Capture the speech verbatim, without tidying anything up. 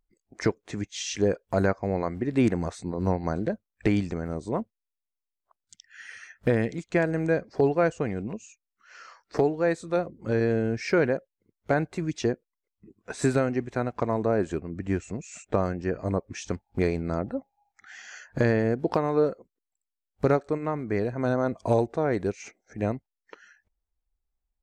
çok Twitch ile alakam olan biri değilim aslında normalde. Değildim en azından. Ee, ilk geldiğimde Fall Guys oynuyordunuz. Fall Guys'ı da e, şöyle, ben Twitch'e sizden önce bir tane kanal daha izliyordum biliyorsunuz. Daha önce anlatmıştım yayınlarda. Ee, bu kanalı bıraktığımdan beri hemen hemen altı aydır filan